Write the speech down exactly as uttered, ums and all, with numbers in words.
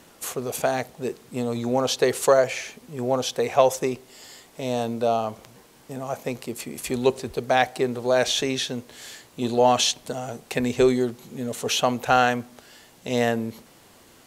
for the fact that, you know, you want to stay fresh, you want to stay healthy, and uh, you know, I think if you, if you looked at the back end of last season, you lost uh, Kenny Hilliard, you know, for some time, and